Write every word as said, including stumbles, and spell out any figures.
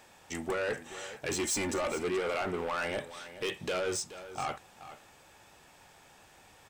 you wear it, as you've seen throughout the video that I've been wearing it, it does uh,